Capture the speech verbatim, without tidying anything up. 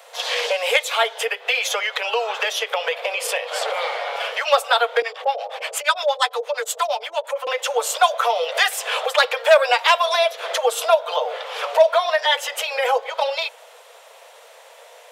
and hitchhike to the D so you can lose, that shit don't make any sense. You must not have been informed. See, I'm more like a winter storm. You equivalent to a snow cone. This was like comparing an avalanche to a snow globe. Bro, go on and ask your team to help. You gonna need